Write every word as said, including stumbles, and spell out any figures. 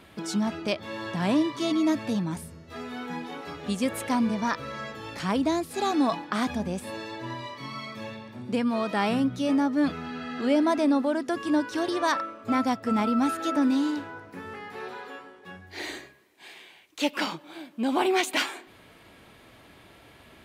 違って楕円形になっています。美術館では階段すらもアートです。でも楕円形な分、上まで登る時の距離は長くなりますけどね。結構登りました。